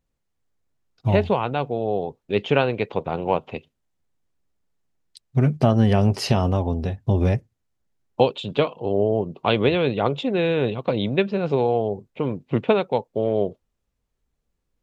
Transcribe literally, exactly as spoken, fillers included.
어, 세수 안 하고 외출하는 게 더 나은 것 같아. 그래? 나는 양치 안 하건데. 너 왜? 어, 진짜? 어, 아니, 왜냐면 양치는 약간 입냄새 나서 좀 불편할 것 같고,